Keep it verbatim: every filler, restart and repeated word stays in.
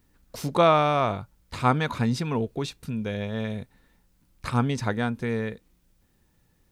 구가 담에 관심을 얻고 싶은데 담이 자기한테